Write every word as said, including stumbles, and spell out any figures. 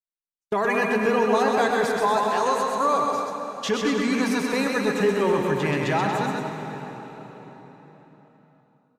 Starting at the middle linebacker spot, Ellis Brooks should be viewed as a favorite to take over for Jan Johnson.